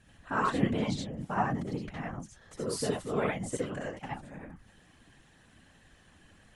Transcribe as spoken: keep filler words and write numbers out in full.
After an pension of five hundred thirty pounds to a Sir Florian sitting under the cap for her.